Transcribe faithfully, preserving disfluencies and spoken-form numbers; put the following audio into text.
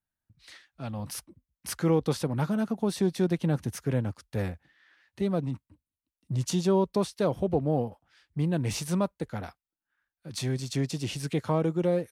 あのつ作ろうとしてもなかなかこう集中できなくて作れなくて、で今に日常としてはほぼもうみんな寝静まってからじゅうじじゅういちじ日付変わるぐらい